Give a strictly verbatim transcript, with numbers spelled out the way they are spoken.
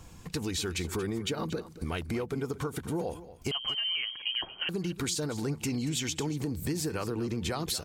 Actively searching for a new job, but might be open to the perfect role. seventy percent of LinkedIn users don't even visit other leading job sites.